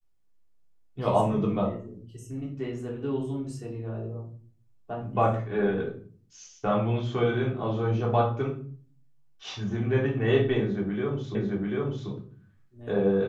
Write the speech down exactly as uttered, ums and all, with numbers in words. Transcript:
Yo, anladım ben. Kesinlikle izle. Kesinlikle izle. Bir de uzun bir seri galiba. Ben Bak, izledim. e, sen bunu söyledin, az önce baktım. Çizimleri neye benziyor biliyor musun? Benziyor biliyor musun? E, Ne?